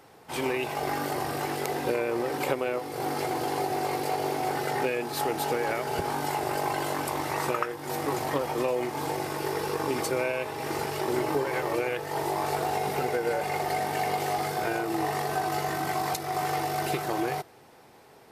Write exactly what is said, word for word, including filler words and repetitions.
Originally um, come out, then just went straight up. So it's brought quite along into there, and we brought it out of there, put a bit of um, kick on it.